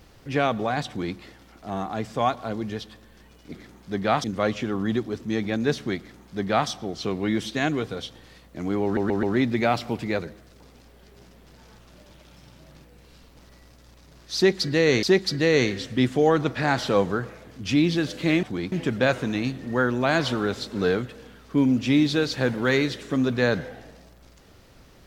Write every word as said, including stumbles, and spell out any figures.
job last week, uh, I thought I would just, the gospel, invite you to read it with me again this week. The gospel. So will you stand with us and we will re- read the gospel together. Six days, six days before the Passover, Jesus came to Bethany where Lazarus lived, whom Jesus had raised from the dead.